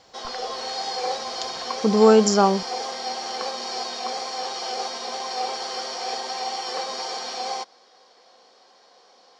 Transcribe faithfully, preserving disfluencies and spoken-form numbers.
Удвоить зал.